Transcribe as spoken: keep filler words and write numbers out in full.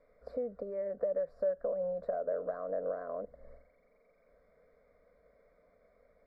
two deer that are circling each other round and round.